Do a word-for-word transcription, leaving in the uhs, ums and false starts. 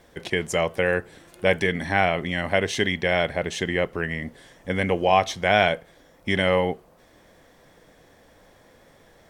kids out there that didn't have, you know, had a shitty dad, had a shitty upbringing. And then to watch that, you know,